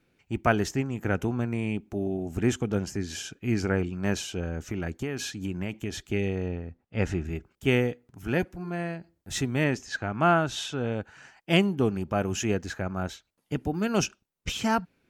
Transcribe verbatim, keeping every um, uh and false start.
Οι Παλαιστίνοι κρατούμενοι που βρίσκονταν στις Ισραηλινές φυλακές, γυναίκες και έφηβοι. Και βλέπουμε σημαίες της Χαμάς, έντονη παρουσία της Χαμάς. Επομένως, ποια